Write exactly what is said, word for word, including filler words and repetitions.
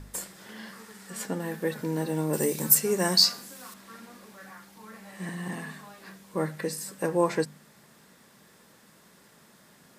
This one I've written, I don't know whether you can see that. Uh, work is uh, water.